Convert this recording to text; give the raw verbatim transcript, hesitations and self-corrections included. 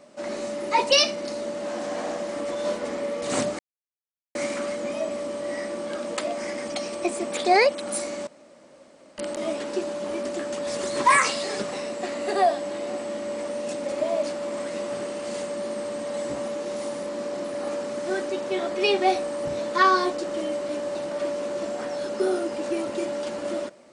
Is het gelukt? Doe het een keer opnieuw.